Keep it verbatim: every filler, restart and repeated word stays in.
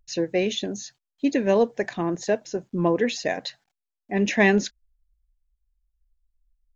observations, he developed the concepts of motor set and transcription.